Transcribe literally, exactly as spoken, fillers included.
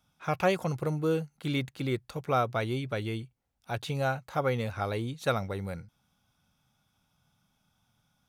हाथाय खनफ्रोमबो गिलिद गिलिद थफ्ला बायै बायै आथिंआ थाबायनो हालायि जालांबायमोन।